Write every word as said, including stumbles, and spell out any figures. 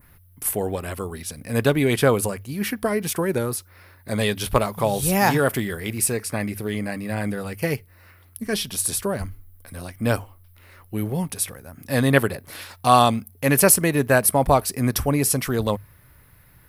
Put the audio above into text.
for whatever reason. And the W H O is like, you should probably destroy those. And they just put out calls yeah. year after year, eighty-six, ninety-three, ninety-nine. They're like, hey, you guys should just destroy them. And they're like, no, we won't destroy them. And they never did. Um, and it's estimated that smallpox in the twentieth century alone